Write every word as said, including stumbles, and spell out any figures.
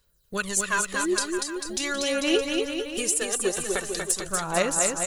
What has what happened, happened, dear lady? He said with affected surprise.